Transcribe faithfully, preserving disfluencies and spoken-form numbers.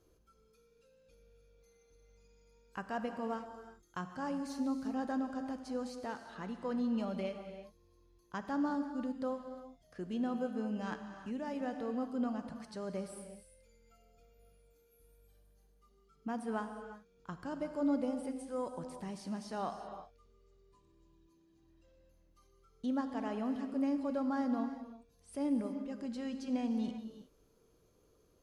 赤べこは赤い牛の体の形をした張り子人形で、頭を振ると首の部分がゆらゆらと動くのが特徴です。まずは赤べこの伝説をお伝えしましょう。今からよんひゃくねんほど前のせんろっぴゃくじゅういちねんに、